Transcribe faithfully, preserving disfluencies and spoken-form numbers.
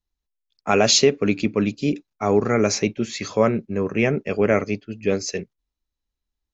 Halaxe, poliki-poliki, haurra lasaitu zihoan neurrian, egoera argituz joan zen.